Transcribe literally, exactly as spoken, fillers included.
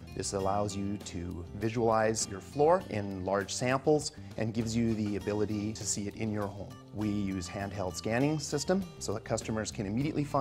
This allows you to visualize your floor in large samples and gives you the ability to see it in your home. We use handheld scanning system so that customers can immediately find